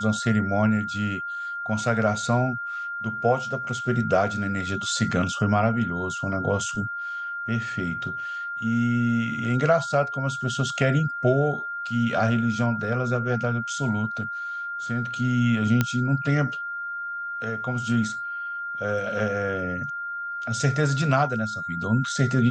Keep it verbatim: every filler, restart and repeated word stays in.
uma cerimônia de consagração do pote da prosperidade na energia dos ciganos. Foi maravilhoso, foi um negócio perfeito. E é engraçado como as pessoas querem impor que a religião delas é a verdade absoluta, sendo que a gente não tem, é, como se diz, é, é, a certeza de nada nessa vida. A única certeza